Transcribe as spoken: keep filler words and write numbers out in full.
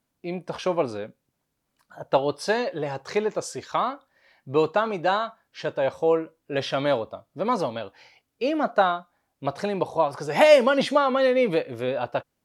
אם תחשוב על זה, אתה רוצה להתחיל את השיחה באותה מידה שאתה יכול לשמר אותה. ומה זה אומר? אם אתה מתחיל עם בחורה, אז כזה, היי, מה נשמע, מה העניינים? ואתה